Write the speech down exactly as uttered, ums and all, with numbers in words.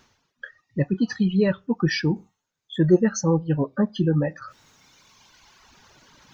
La petite rivière Pokeshaw se déverse à environ un kilomètre.